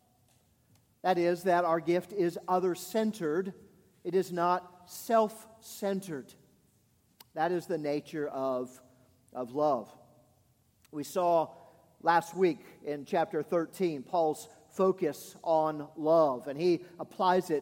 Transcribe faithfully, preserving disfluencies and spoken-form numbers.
That is, that our gift is other-centered. It is not self-centered. That is the nature of, of love. We saw last week in chapter thirteen Paul's focus on love, and he applies it